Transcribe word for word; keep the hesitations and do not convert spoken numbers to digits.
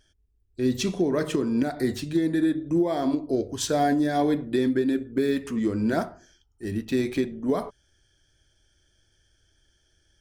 ekikolwa kyonna ekigendereddwamu okusaanyaawo eddembe n'ebbeetu yonna eriteekeddwa